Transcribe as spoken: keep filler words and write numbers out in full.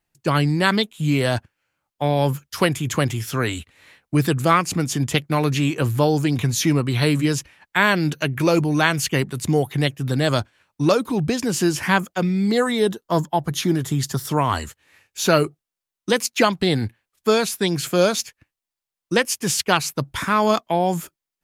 dynamic year of twenty twenty-three, with advancements in technology, evolving consumer behaviors, and a global landscape that's more connected than ever. Local businesses have a myriad of opportunities to thrive. So let's jump in. First things first, let's discuss the power of